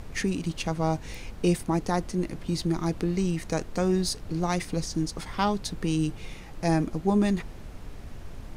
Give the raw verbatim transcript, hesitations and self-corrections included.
treated each other, if my dad didn't abuse me, I believe that those life lessons of how to be um, a woman,